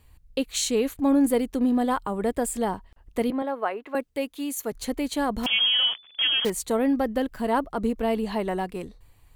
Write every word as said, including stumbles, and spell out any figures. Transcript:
एक शेफ म्हणून जरी तुम्ही मला आवडत असला, तरी मला वाईट वाटतेय की स्वच्छतेच्या अभावी रेस्टॉरंटबद्दल खराब अभिप्राय लिहायला लागेल.